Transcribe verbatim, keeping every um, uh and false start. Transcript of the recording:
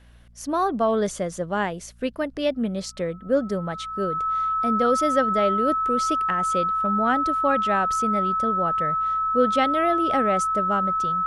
Small boluses of ice frequently administered will do much good, and doses of dilute prussic acid from one to four drops in a little water will generally arrest the vomiting.